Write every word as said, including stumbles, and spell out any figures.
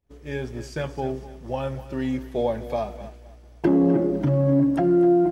is the simple one, three, four, and five.